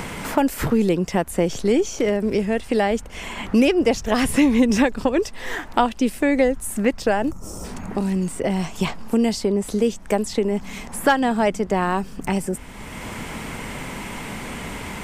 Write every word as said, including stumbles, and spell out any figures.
von Frühling tatsächlich. Ähm, ihr hört vielleicht neben der Straße im Hintergrund auch die Vögel zwitschern. Und äh, ja, wunderschönes Licht, ganz schöne Sonne heute da. Also